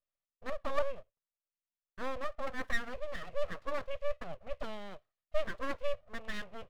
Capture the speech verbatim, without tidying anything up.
น้องตุลเออน้องตุลอาจารย์ไว้ที่ไหนที่หาพ่อที่พี่เปิดไม่เจอที่หาพ่อที่มันนานที